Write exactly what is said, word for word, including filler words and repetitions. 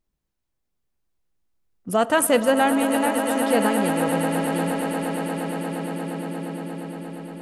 Zaten sebzeler, meyveler de Türkiye'den geliyor benim bildiğim.